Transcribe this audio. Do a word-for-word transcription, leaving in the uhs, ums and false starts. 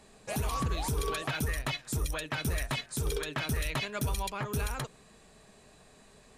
el otro y suéltate, suéltate, suéltate, que nos vamos para un lado.